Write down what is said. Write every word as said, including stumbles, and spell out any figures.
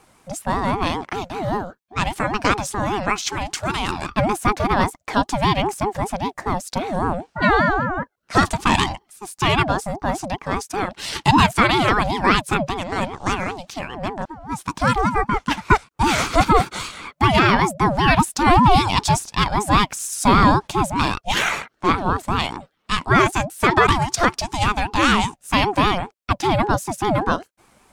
Slow living, I know. My reformer got to slow in March twenty twenty, and the subtitle was Cultivating Simplicity Close to Home. Oh. Cultivating Sustainable Simplicity Close to Home. Isn't that funny how when you write something and then later on you can't remember what's the title of her book? But yeah, it was the weirdest timing. It just, it was like so kismet. That whole thing. It was, and somebody we talked to the other day, same thing. Attainable, sustainable.